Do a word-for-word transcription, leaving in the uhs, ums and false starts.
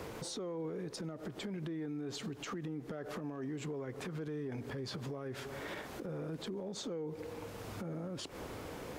So it's an opportunity in this retreating back from our usual activity and pace of life uh, to also uh,